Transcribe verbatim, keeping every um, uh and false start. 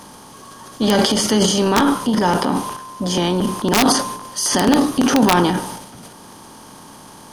Jak jesteś zima i lato, dzień i noc, sen i czuwanie.